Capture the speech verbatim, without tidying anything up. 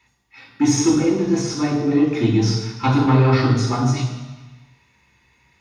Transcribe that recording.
Bis zum Ende des Zweiten Weltkrieges hatte Mayr schon zwanzig